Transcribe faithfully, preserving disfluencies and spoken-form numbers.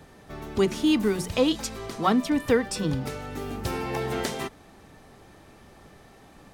with Hebrews eight, one through thirteen.